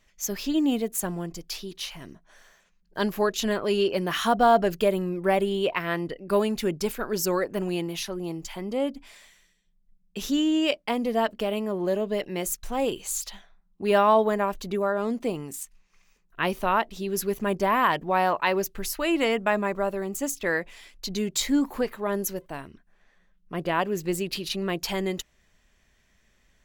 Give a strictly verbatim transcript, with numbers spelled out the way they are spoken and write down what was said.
so he needed someone to teach him. Unfortunately, in the hubbub of getting ready and going to a different resort than we initially intended, he ended up getting a little bit misplaced. We all went off to do our own things. I thought he was with my dad, while I was persuaded by my brother and sister to do two quick runs with them. My dad was busy teaching my ten and